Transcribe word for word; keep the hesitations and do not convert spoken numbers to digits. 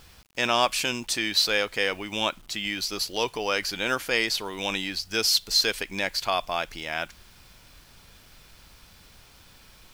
an option to say, okay, we want to use this local exit interface, or we want to use this specific Nexthop I P address.